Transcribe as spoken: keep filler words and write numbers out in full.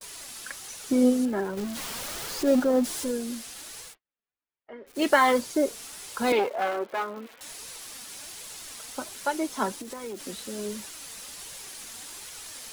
西南四个字，呃，一般是可以呃当放放在炒鸡蛋，也不是